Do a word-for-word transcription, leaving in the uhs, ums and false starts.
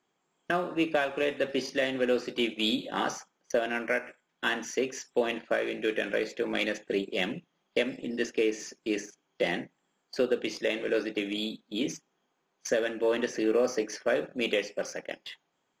Now we calculate the pitch line velocity V as seven hundred six point five into ten raised to minus three m. M in this case is ten. So the pitch line velocity V is seven point zero six five meters per second.